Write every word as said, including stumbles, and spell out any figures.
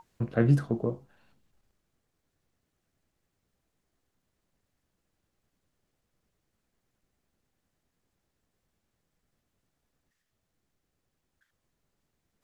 contre la vitre, quoi.